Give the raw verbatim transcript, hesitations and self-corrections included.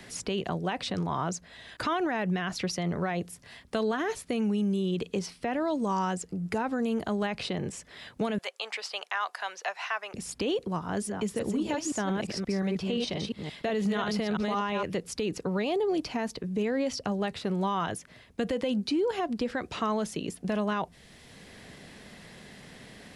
state election laws. Conrad Masterson writes, "The last thing we need is federal laws governing elections. One of the interesting outcomes of having state laws is that we have some experimentation. That is not to imply that states randomly test various election laws, but that they do have different policies that allow